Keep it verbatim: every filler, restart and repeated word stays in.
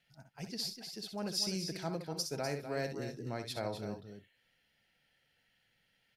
I just, I just want to see the comic books that I've read in my childhood.